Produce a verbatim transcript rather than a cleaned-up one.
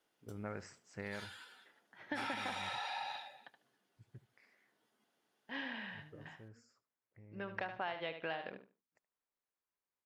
de una vez ser determinante. Entonces, Nunca eh, falla, claro.